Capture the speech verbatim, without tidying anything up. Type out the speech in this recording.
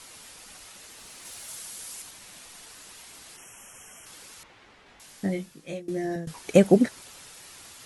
Em em cũng